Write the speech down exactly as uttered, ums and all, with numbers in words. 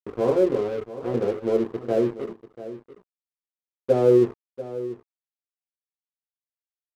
time, I, I make modifications. So, so